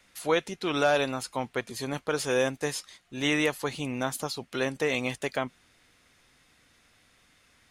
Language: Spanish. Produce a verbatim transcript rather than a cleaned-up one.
Fue titular en las competiciones precedentes, Lidia fue gimnasta suplente en este campeonato.